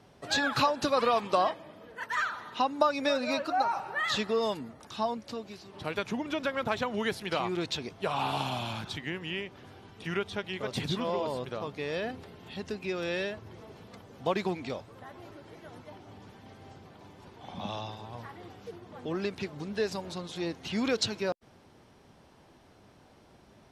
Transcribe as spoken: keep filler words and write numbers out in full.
지금 카운터가 들어갑니다. 한 방이면 이게 끝나. 지금 카운터 기술. 자, 일단 조금 전 장면 다시 한번 보겠습니다. 기울여차기. 야, 지금 이 기울여차기가 그렇죠. 제대로 들어갔습니다. 턱에 헤드기어의 머리 공격. 아, 올림픽 문대성 선수의 기울여차기.